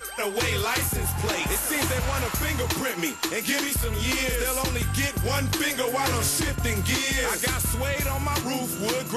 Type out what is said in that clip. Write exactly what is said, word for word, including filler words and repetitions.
away license plate. It seems they wanna fingerprint me and give me some years. They'll only get one finger while I'm shifting gears. I got suede on my roof, wood